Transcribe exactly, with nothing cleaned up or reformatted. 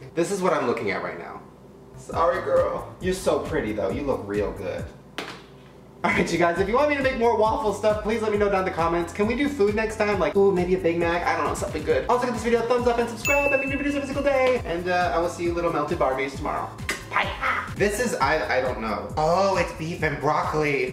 This is what I'm looking at right now. Sorry, girl. You're so pretty, though. You look real good. Alright, you guys, if you want me to make more waffle stuff, please let me know down in the comments. Can we do food next time? Like, ooh, maybe a Big Mac? I don't know, something good. Also, give this video a thumbs up and subscribe. I make new videos every single day. And uh, I will see you little melted Barbies tomorrow. Bye. This is, I, I don't know. Oh, it's beef and broccoli.